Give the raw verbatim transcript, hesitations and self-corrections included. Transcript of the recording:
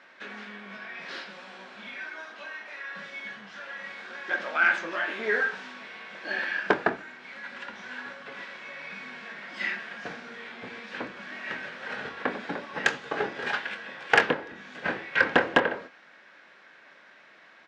Got the last one right here.